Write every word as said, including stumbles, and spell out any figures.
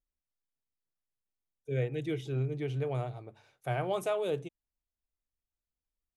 对，那就是那就是另外他们，反正汪三卫的电